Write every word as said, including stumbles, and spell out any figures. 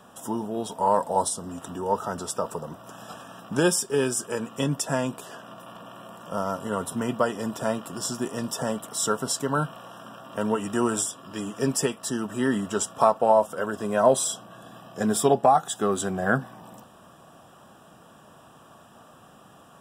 Fluvels are awesome. You can do all kinds of stuff with them. This is an Intank, uh, you know, it's made by Intank. This is the Intank surface skimmer. And what you do is the intake tube here, you just pop off everything else, and this little box goes in there.